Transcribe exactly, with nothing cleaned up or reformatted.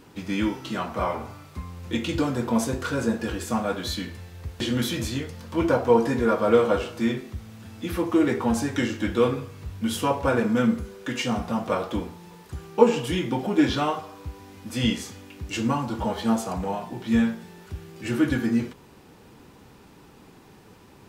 vidéos qui en parlent et qui donnent des conseils très intéressants là-dessus. Je me suis dit, pour t'apporter de la valeur ajoutée, il faut que les conseils que je te donne ne soient pas les mêmes que tu entends partout. Aujourd'hui, beaucoup de gens disent « je manque de confiance en moi » ou bien « je veux devenir